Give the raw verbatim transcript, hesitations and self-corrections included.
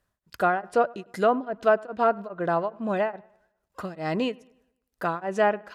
काळाचो इतलो म्हत्वाचो भाग वगडावप म्हळ्यार खऱ्यांनीच काळजार